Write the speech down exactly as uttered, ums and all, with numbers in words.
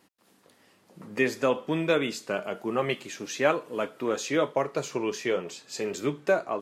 Des del punt de vista econòmic i social, l'actuació aporta solucions, sens dubte, al